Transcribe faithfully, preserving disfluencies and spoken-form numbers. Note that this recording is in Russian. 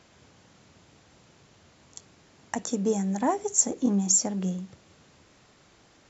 а тебе нравится имя сергей